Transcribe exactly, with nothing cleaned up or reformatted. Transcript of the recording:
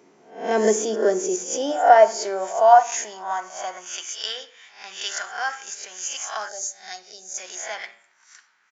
Number sequence is C five zero four three one seven six A and date of birth is twenty-sixth August nineteen thirty-seven.